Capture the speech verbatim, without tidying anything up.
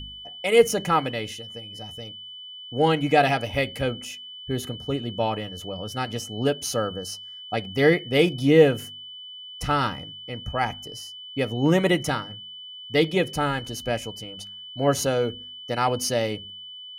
And it's a combination of things, I think. One, you got to have a head coach who is completely bought in as well. It's not just lip service. Like they they give time in practice. You have limited time. They give time to special teams more so than I would say